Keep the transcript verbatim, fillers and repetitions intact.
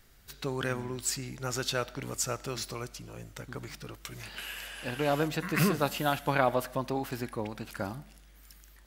tou revolucí na začátku dvacátého století, no jen tak, abych to doplnil. Já vím, že ty si začínáš pohrávat s kvantovou fyzikou teďka.